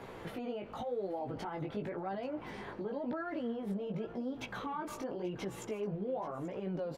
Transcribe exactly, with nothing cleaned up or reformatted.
feeding it coal all the time to keep it running. Little birdies need to eat constantly to stay warm in those